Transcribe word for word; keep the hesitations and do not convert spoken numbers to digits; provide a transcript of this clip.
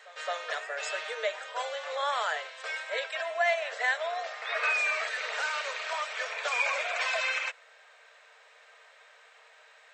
phone number so you may call in live. Take it away, panel.